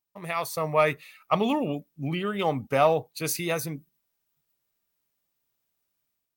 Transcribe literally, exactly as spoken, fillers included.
somehow, some way. I'm a little leery on Bell. Just he hasn't